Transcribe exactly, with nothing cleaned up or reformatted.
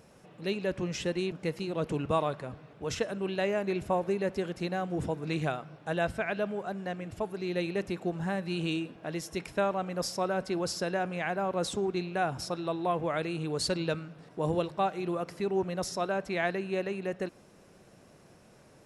ليلة شريف كثيرة البركة، وشأن الليالي الفاضلة اغتنام فضلها. ألا فاعلموا أن من فضل ليلتكم هذه الاستكثار من الصلاة والسلام على رسول الله صلى الله عليه وسلم، وهو القائل: أكثروا من الصلاة علي ليلة